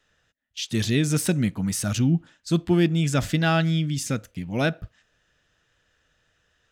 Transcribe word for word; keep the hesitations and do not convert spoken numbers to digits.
Čtyři ze sedmi komisařů zodpovědných za finální výsledky voleb